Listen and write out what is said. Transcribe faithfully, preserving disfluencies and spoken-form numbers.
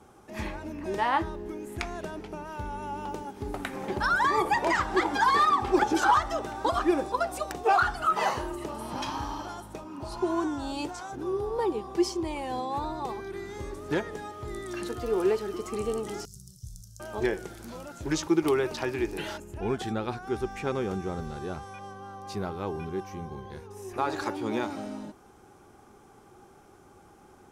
간다. 아, 잠깐! 어머, 미안해. 어머, 지금 뭐 하는 거야? 소은이 정말 예쁘시네요. 예? 가족들이 원래 저렇게 들이대는 게. 어? 네, 우리 식구들이 원래 잘 들이대요. 오늘 진아가 학교에서 피아노 연주하는 날이야. 진아가 오늘의 주인공이래. 나 아직 가평이야.